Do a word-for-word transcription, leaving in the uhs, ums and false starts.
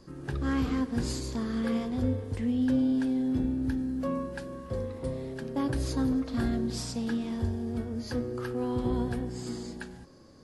I have a silent dream that sometimes sails across